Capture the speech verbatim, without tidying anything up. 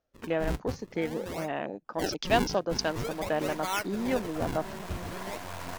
upplever en positiv eh, konsekvens av den svenska modellen, att i och med att